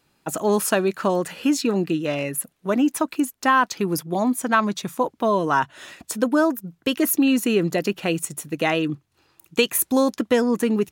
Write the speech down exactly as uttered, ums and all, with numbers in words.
has also recalled his younger years when he took his dad, who was once an amateur footballer, to the world's biggest museum dedicated to the game. They explored the building with